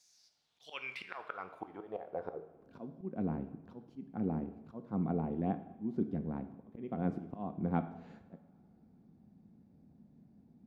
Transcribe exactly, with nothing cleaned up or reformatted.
คนที่เรากำลังคุยด้วยเนี่ยนะครับเขาพูดอะไรเขาคิดอะไรเขาทำอะไรและรู้สึกอย่างไรแค่นี้ก่อนนะสี่ข้อนะครับ